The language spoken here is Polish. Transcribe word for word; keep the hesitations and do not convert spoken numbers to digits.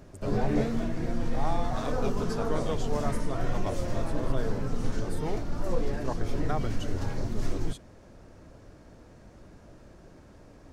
A podstawowo szło raz na basen, co zajęło czasu. Trochę się namęczyłem.